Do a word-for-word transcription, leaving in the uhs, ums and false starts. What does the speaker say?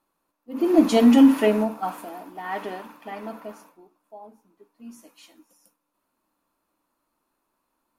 Within the general framework of a ladder, Climacus' book falls into three sections.